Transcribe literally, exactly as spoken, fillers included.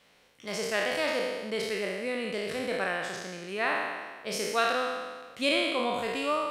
Las estrategias de, de especialización inteligente para la sostenibilidad, S cuatro, tienen como objetivo